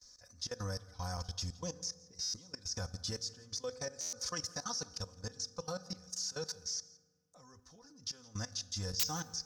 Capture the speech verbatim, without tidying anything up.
and generated high-altitude winds, these newly discovered jet streams located some three thousand kilometers below the Earth's surface. A report in the journal Nature Geoscience